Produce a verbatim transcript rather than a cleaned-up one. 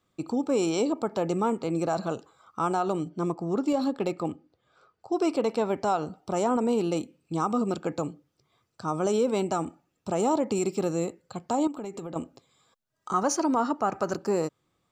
கூபையை ஏகப்பட்ட டிமாண்ட் என்கிறார்கள். ஆனாலும் நமக்கு உறுதியாக கிடைக்கும். கூபை கிடைக்காவிட்டால் பிரயாணமே இல்லை, ஞாபகம் இருக்கட்டும். கவலையே வேண்டாம், ப்ரையாரிட்டி இருக்கிறது, கட்டாயம் கிடைத்துவிடும். அவசரமாக பார்ப்பதற்கு